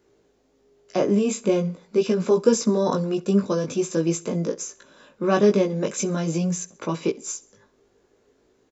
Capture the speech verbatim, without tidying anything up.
at least then they can focus more on meeting quality service standards rather than maximising profits